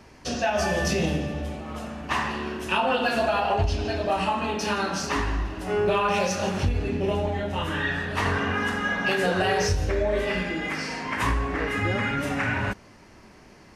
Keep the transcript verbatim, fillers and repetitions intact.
two thousand ten, I want to think about, I want you to think about how many times God has completely blown your mind in the last four years.